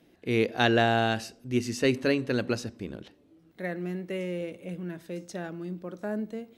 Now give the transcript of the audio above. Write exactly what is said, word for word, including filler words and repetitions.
eh, a las dieciséis treinta en la Plaza Spínola. Realmente es una fecha muy importante